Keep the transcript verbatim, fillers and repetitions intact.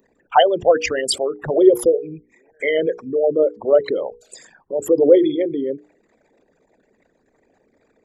Highland Park transfer, Kalia Fulton, and Norma Greco. Well, for the Lady Indian,